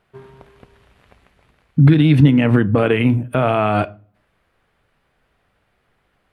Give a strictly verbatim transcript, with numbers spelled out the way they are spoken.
Good evening, everybody. Uh,